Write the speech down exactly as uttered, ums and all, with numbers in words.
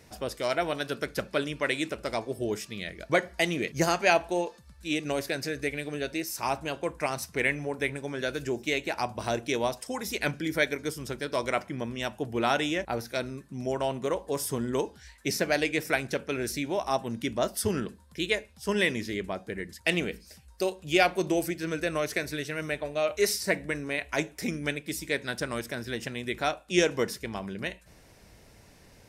आसपास क्या हो रहा है, वरना जब तक चप्पल नहीं पड़ेगी तब तक आपको होश नहीं आएगा। बट एनीवे यहाँ पे आपको ये नॉइस कैंसलेशन देखने को मिल जाती है, साथ में आपको ट्रांसपेरेंट मोड देखने को मिल जाता है, जो कि है कि आप बाहर की आवाज थोड़ी सी एम्पलीफाई करके सुन सकते हैं। तो अगर आपकी मम्मी आपको बुला रही है, आप इसका मोड ऑन करो और सुन लो, इससे पहले कि फ्लाइंग चप्पल रिसीव हो आप उनकी बात सुन लो, ठीक है, सुन लेनी चाहिए बात पेरेंट्स। एनीवे तो ये आपको दो फीचर्स मिलते हैं नॉइस कैंसिलेशन में। मैं कहूंगा इस सेगमेंट में आई थिंक मैंने किसी का इतना अच्छा नॉइस कैंसिलेशन नहीं देखा ईयरबड्स के मामले में।